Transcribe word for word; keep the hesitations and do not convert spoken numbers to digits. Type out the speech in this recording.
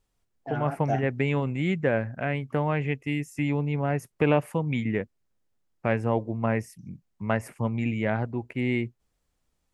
Como a Ah, família é tá. bem unida, ah, então a gente se une mais pela família. Faz algo mais, mais familiar do que